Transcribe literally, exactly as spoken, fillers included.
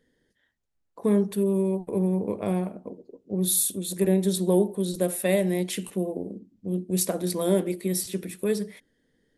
quanto o- a- os, os grandes loucos da fé, né? Tipo o, o Estado Islâmico e esse tipo de coisa,